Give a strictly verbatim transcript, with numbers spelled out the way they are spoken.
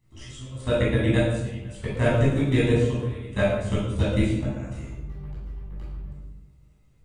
Ci sono state camminazioni inaspettate, quindi adesso per evitare che sono stati sparati.